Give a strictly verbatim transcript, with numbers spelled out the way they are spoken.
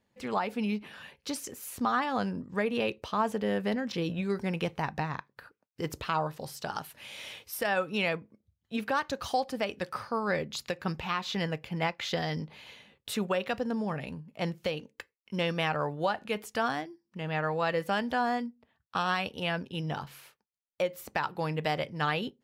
through life and you just smile and radiate positive energy, you're going to get that back. It's powerful stuff. So, you know, you've got to cultivate the courage, the compassion, and the connection to wake up in the morning and think, no matter what gets done, no matter what is undone, I am enough. It's about going to bed at night